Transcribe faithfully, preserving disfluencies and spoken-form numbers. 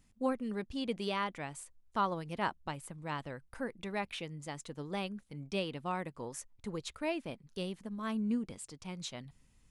Wharton repeated the address, following it up by some rather curt directions as to the length and date of articles, to which Craven gave the minutest attention.